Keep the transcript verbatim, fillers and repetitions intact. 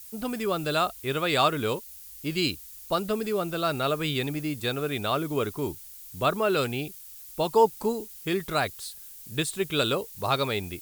పంతొమ్మిది వందల ఇరవై ఆరులో, ఇది పంతొమ్మిది వందల నలభై ఎనిమిది జనవరి నాలుగు వరకు బర్మాలోని పకోక్కు హిల్ ట్రాక్ట్స్ డిస్ట్రిక్ట్లలో భాగమైంది.